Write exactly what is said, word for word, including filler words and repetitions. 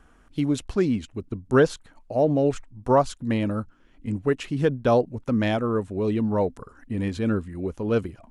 He was pleased with the brisk, almost brusque manner in which he had dealt with the matter of William Roper in his interview with Olivia.